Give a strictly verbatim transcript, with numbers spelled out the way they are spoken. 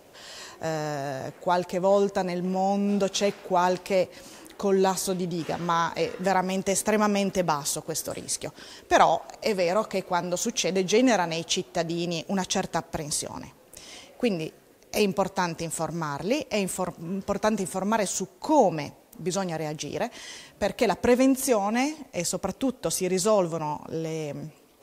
Eh, qualche volta nel mondo c'è qualche collasso di diga, ma è veramente estremamente basso questo rischio. Però è vero che quando succede genera nei cittadini una certa apprensione. Quindi è importante informarli, è infor- importante informare su come bisogna reagire, perché la prevenzione e soprattutto si risolvono le